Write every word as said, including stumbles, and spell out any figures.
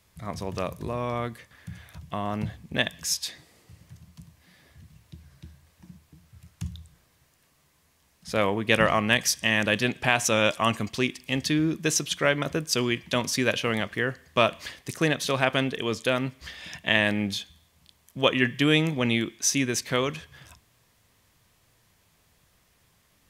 console.log on next. So we get our on next, and I didn't pass a onComplete into the subscribe method, so we don't see that showing up here. But the cleanup still happened, it was done. And what you're doing when you see this code